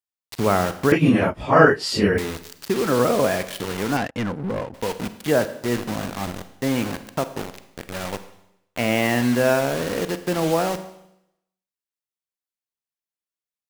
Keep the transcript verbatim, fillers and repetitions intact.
to our Breaking It Apart series. Two in a row, actually. We're not in a row, but we just did one on the thing a couple weeks ago. And uh, it had been a while